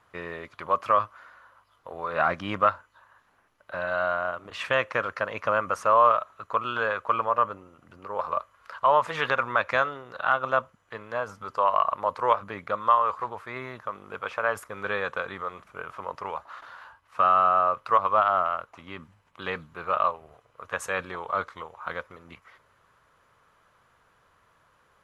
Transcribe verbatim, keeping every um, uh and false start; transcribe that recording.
آه، كليوباترا وعجيبة. آه، مش فاكر كان ايه كمان، بس هو كل كل مرة بن بنروح بقى. هو مفيش غير مكان اغلب الناس بتوع مطروح بيتجمعوا يخرجوا فيه، كان بيبقى شارع اسكندرية تقريبا في, في مطروح. فبتروح بقى تجيب لب بقى وتسالي واكل وحاجات من دي.